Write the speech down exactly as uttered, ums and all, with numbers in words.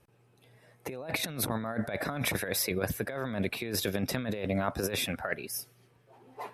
The elections were marred by controversy, with the government accused of intimidating opposition parties.